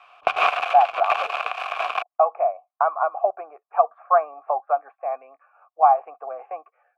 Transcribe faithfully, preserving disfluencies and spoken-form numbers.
background. Okay, I'm I'm hoping it helps frame folks understanding why I think the way I think.